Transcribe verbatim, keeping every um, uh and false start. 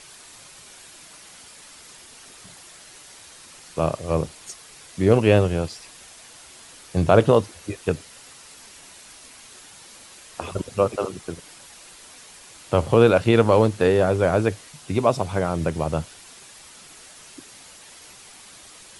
لا غلط. بيلغي ينغي يا اسطى. انت عليك نقط كتير كده. احنا دلوقتي قبل كده. طب خد الاخيره بقى، وانت ايه، عايزك عايزك تجيب اصعب حاجه عندك بعدها.